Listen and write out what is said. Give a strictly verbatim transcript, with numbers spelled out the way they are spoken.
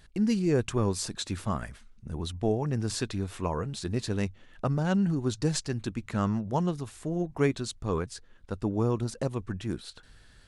In the year twelve sixty-five, there was born in the city of Florence, in Italy, a man who was destined to become one of the four greatest poets that the world has ever produced.